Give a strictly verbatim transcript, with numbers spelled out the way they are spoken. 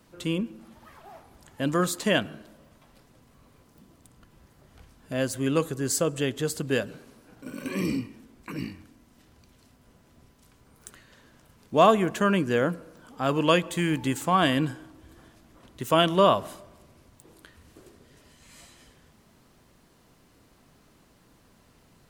and verse ten, as we look at this subject just a bit. While you're turning there, I would like to define define love.